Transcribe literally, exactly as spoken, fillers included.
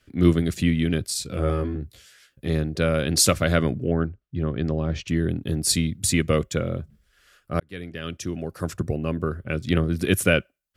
moving a few units um, and uh, and stuff I haven't worn, you know, in the last year, and, and see see about uh, uh, getting down to a more comfortable number. As you know, it's, it's that